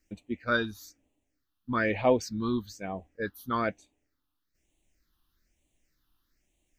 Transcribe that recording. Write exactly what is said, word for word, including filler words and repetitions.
It's because my house moves now. It's not